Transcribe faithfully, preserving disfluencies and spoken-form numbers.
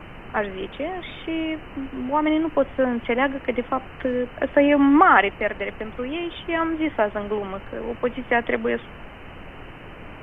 aș zice, și oamenii nu pot să înțeleagă că, de fapt, asta e o mare pierdere pentru ei și am zis azi în glumă că opoziția trebuie